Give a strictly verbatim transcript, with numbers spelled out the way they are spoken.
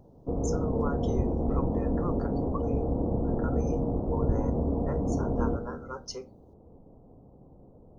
สโลวาเกียมีพรมแดนร่วมกับยูเครนฮังการีโปแลนด์และสาธารณรัฐเช็ก